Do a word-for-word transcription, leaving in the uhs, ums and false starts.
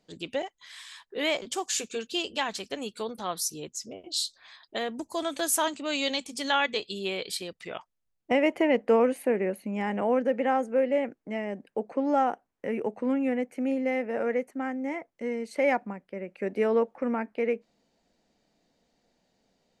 gibi. Ve çok şükür ki gerçekten ilk onu tavsiye etmiş. E, bu konuda sanki böyle yöneticiler de iyi şey yapıyor. Evet, evet, doğru söylüyorsun. Yani orada biraz böyle e, okulla e, okulun yönetimiyle ve öğretmenle e, şey yapmak gerekiyor. Diyalog kurmak gerekiyor.